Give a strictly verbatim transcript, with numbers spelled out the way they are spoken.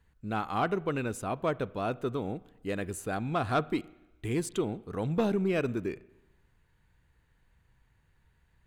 நான் ஆர்டர் பண்ணின சாப்பாட்டை பார்த்ததும் எனக்கு செம்ம ஹாப்பி. டேஸ்டும் ரொம்ப அருமையா இருந்தது.